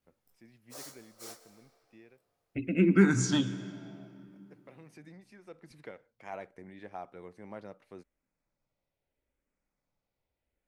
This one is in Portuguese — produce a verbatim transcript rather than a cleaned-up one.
Você divide aquilo ali durante a semana inteira. Sim. Pra não ser demitido, sabe? Porque você fica, caraca, terminei de rápido, agora não tenho mais nada pra fazer.